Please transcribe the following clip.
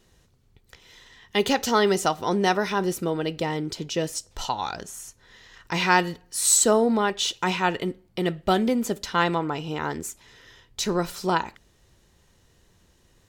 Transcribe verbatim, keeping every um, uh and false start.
I kept telling myself I'll never have this moment again to just pause. I had so much, I had an, an abundance of time on my hands to reflect.